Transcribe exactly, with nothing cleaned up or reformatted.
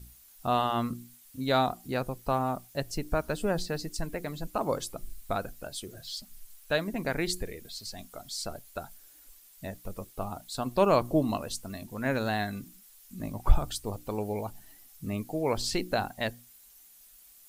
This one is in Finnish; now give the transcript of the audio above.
Um, ja ja tota, että siitä päättäisiin yhdessä ja sitten sen tekemisen tavoista päätettäisiin yhdessä. Tämä ei ole mitenkään ristiriidassa sen kanssa, että, että tota, se on todella kummallista niin kuin edelleen niin kuin kaksituhattaluvulla niin kuulla sitä, että